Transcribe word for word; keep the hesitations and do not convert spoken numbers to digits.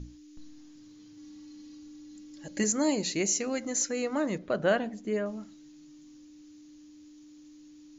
А ты знаешь, я сегодня своей маме подарок сделала.